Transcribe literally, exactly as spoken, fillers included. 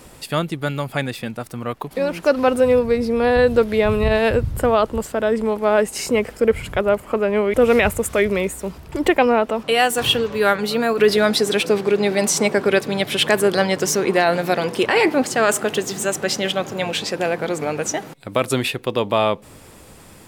świąt i będą fajne święta w tym roku. Ja na przykład bardzo nie lubię zimy, dobija mnie cała atmosfera zimowa, jest śnieg, który przeszkadza w chodzeniu i to, że miasto stoi w miejscu. I czekam na lato. Ja zawsze lubiłam zimę, urodziłam się zresztą w grudniu, więc śnieg akurat mi nie przeszkadza, dla mnie to są idealne warunki. A jakbym chciała skoczyć w zaspę śnieżną, to nie muszę się daleko rozglądać, nie? Bardzo mi się podoba